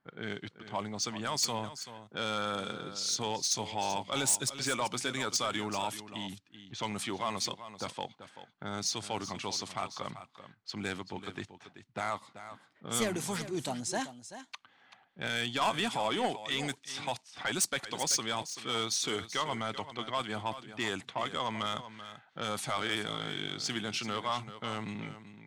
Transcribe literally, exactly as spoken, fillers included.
utbetaling og så videre, så, så, så har, eller spesielt arbeidsledighet, så er det jo lavt i, i Sogn og Fjordane, så derfor. Så får du kanskje også færre som lever på kreditt der. Ser du forskjell på utdannelse? Ja, vi har jo egentlig hatt hele spekter også. Vi har hatt uh, søkere med doktorgrad, vi har hatt deltakere med uh, ferdig uh, sivilingeniører, um,